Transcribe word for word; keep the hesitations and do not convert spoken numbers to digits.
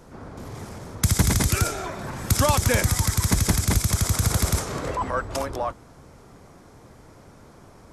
Drop them! Hardpoint locked.